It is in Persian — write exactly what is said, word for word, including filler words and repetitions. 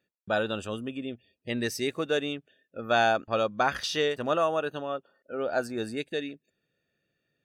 برای دانش آموز میگیریم، هندسه یک رو داریم و حالا بخش احتمال آمار احتمال رو از ریاضی یک داریم.